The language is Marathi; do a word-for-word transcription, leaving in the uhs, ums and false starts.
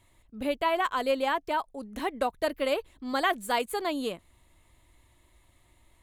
भेटायला आलेल्या त्या उद्धट डॉक्टरकडे मला जायचं नाहीये.